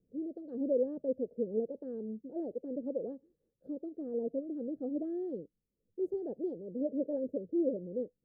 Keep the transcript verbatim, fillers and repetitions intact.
ที่ไม่ต้องการให้เบลล่าไปถกเถียงอะไรก็ตามเมื่อไหร่ก็ตามที่เขาบอกว่าเขาต้องการอะไรฉันต้องทำให้เขาให้ได้ไม่ใช่แบบเนี่ยเนี่ยเธอเธอกำลังเถียงที่อยู่เห็นไหมเนี่ย